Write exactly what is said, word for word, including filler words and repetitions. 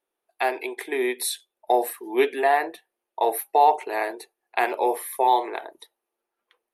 and includes of woodland, of parkland and of farmland.